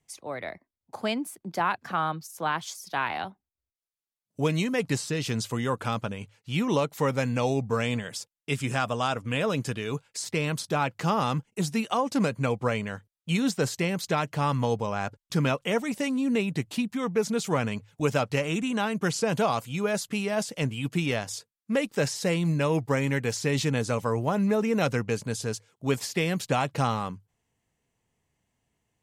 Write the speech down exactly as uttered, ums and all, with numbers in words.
order. Quince.com slash style. When you make decisions for your company, you look for the no-brainers. If you have a lot of mailing to do, Stamps dot com is the ultimate no-brainer. Use the Stamps dot com mobile app to mail everything you need to keep your business running with up to eighty-nine percent off U S P S and U P S. Make the same no-brainer decision as over one million other businesses with Stamps dot com.